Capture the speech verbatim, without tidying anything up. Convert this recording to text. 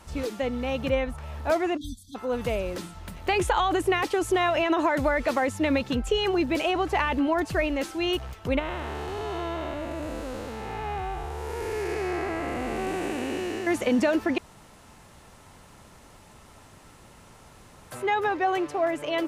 to the negatives over the next couple of days. Thanks to all this natural snow and the hard work of our snowmaking team, we've been able to add more terrain this week. We now and don't forget snowmobiling tours and